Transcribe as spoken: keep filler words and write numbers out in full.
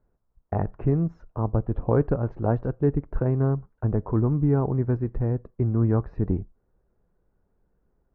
Atkins arbeitet heute als Leichtathletik-Trainer an der Columbia-Universität in New York City.